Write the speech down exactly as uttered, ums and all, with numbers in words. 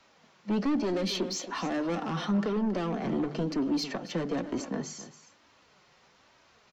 Bigger dealerships, however, are hunkering down and looking to restructure their business.